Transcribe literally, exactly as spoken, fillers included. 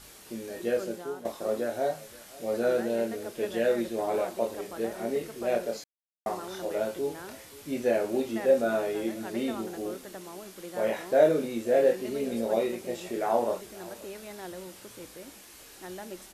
النجاسة مخرجها، وزاد المتجاوز على قدر الدرهم لا تسمع الصلاة إذا وجد ما يزيده، ويحتال لإزالته من غير كشف العورة.